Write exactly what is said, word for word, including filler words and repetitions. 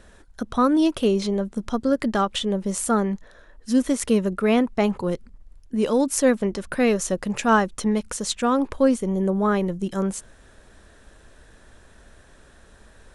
Upon the occasion of the public adoption of his son, Xuthus gave a grand banquet. The old servant of Creusa contrived to mix a strong poison in the wine of the uns.